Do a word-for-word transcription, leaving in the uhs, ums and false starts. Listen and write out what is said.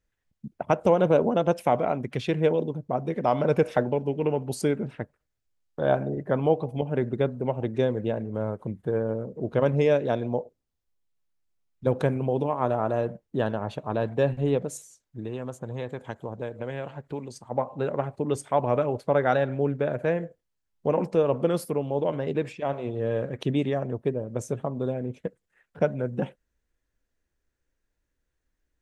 حتى وانا ب... وانا بدفع بقى عند الكاشير، هي برضه كانت معديه كده عماله تضحك برضه، كل ما تبص لي تضحك. فيعني كان موقف محرج بجد، محرج جامد يعني. ما كنت، وكمان هي يعني المو... لو كان الموضوع على على يعني عش... على قدها هي بس، اللي هي مثلا هي تضحك لوحدها، انما هي راحت تقول لاصحابها، راحت تقول لاصحابها بقى وتتفرج عليها المول بقى، فاهم. وانا قلت ربنا يستر الموضوع ما يقلبش يعني آه، كبير يعني وكده، بس الحمد لله يعني خدنا الضحك.